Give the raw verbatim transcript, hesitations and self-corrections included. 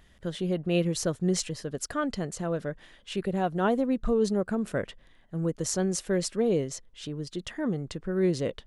Till she had made herself mistress of its contents, however, she could have neither repose nor comfort, and with the sun's first rays she was determined to peruse it.